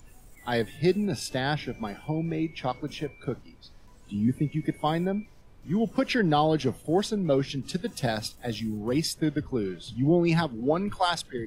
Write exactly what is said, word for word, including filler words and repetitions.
I have hidden a stash of my homemade chocolate chip cookies. Do you think you could find them? You will put your knowledge of force and motion to the test as you race through the clues. You only have one class period